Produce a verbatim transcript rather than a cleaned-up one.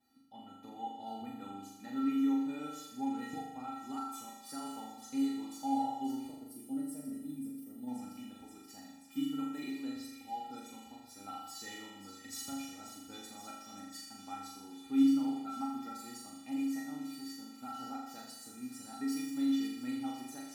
On a door or windows. Never leave your purse, wallet, book bag, laptop, cell phones, earbuds or other property unattended even for a moment in the public sector. Keep an updated list of all personal property that have serial numbers, especially as your personal electronics and bicycles. Please note that M A C addresses on any technology system that has access to the internet. This information may help detect